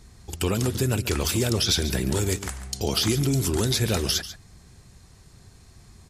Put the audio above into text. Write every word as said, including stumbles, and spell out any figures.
Doctorándote en arqueología a los sesenta y nueve o siendo influencer a los